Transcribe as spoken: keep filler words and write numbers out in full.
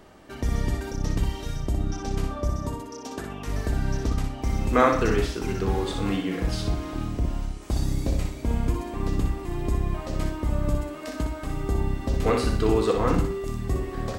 Mount the rest of the doors on the units. Once the doors are on,